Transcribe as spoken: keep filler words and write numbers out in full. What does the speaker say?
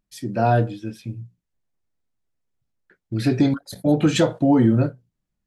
cidades, assim. Você tem mais pontos de apoio, né?